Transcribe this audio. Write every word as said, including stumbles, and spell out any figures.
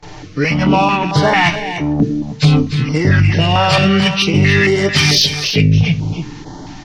Bring them all back. Here come the chariots.